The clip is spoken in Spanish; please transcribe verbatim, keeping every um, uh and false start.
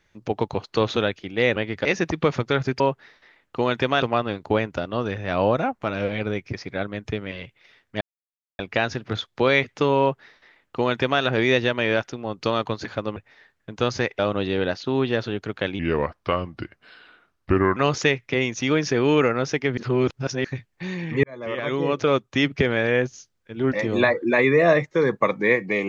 un poco costoso el alquiler, ¿no? Hay que- ese tipo de factores estoy todo con el tema tomando en cuenta, ¿no? Desde ahora para ver de que si realmente me, me alcanza el presupuesto. Con el tema de las bebidas ya me ayudaste un montón aconsejándome. Entonces, cada uno lleve las suyas, eso yo creo que alivia bastante. Pero no sé, Kevin, sigo inseguro, no sé qué tú, no sé. Mira, la ¿Y verdad algún que otro tip que me des? El eh, la, último. la idea de este de, par- de, de